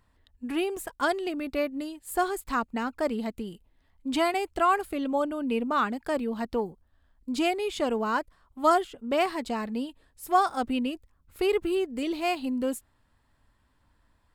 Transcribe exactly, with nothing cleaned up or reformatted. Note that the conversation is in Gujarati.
ડ્રીમ્ઝ અનલિમિટેડની સહ સ્થાપના કરી હતી, જેણે ત્રણ ફિલ્મોનું નિર્માણ કર્યું હતું, જેની શરૂઆત વર્ષ બે હજારની સ્વ અભિનીત ફિર ભી દિલ હૈ હિન્દુસ્